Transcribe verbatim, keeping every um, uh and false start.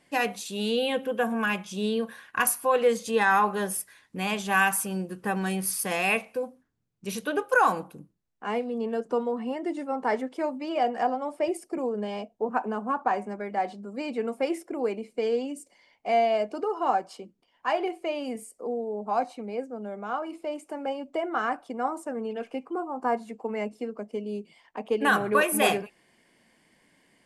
tudo arrumadinho, as folhas de algas, né, já assim do tamanho certo. Deixa tudo pronto. Ai, menina, eu tô morrendo de vontade. O que eu vi, é- ela não fez cru, né? O, ra- não, o rapaz, na verdade, do vídeo, não fez cru, ele fez é, tudo hot. Aí ele fez o hot mesmo, o normal, e fez também o temaki. Nossa, menina, eu fiquei com uma vontade de comer aquilo com aquele, aquele Não, molho, pois molho. é.